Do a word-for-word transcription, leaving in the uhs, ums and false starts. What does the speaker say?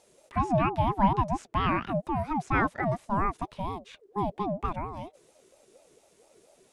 The prisoner gave way to despair and threw himself on the floor of the cage, weeping bitterly.